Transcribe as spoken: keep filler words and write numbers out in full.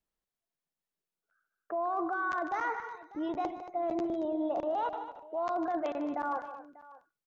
போகாத இடத்தனிலே போக வேண்டாம்.